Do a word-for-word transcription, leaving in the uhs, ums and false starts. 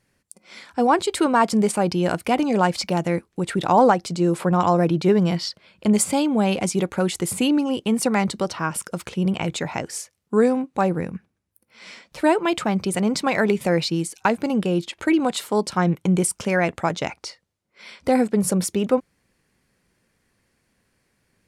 I want you to imagine this idea of getting your life together, which we'd all like to do if we're not already doing it, in the same way as you'd approach the seemingly insurmountable task of cleaning out your house, room by room. Throughout my twenties and into my early thirties, I've been engaged pretty much full-time in this clear-out project. There have been some speed bumps